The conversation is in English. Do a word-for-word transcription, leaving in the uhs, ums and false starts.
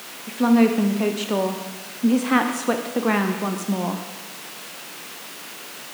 He flung open the coach door, and his hat swept the ground once more.